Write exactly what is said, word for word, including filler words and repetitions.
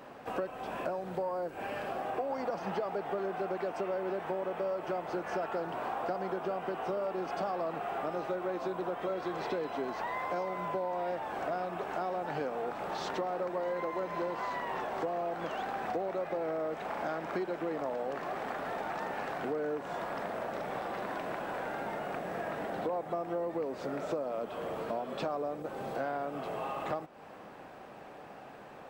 Brett Elmboy. Oh, he doesn't jump it brilliantly, but gets away with it. Borderberg jumps it second. Coming to jump it third is Talon. And as they race into the closing stages, Elmboy and Alan Hill stride away to win this from Borderberg and Peter Greenall, with Rod Munro Wilson third on Talon and come